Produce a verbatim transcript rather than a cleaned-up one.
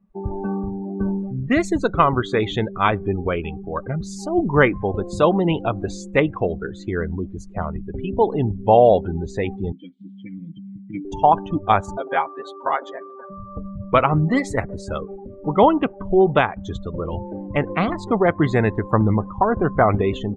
This is a conversation I've been waiting for, and I'm so grateful that so many of the stakeholders here in Lucas County, the people involved in the Safety and Justice Challenge, have talked to us about this project. But on this episode, we're going to pull back just a little and ask a representative from the MacArthur Foundation